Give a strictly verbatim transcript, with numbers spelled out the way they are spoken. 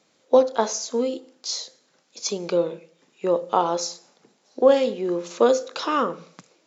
What a sweet eating girl you are when you first come.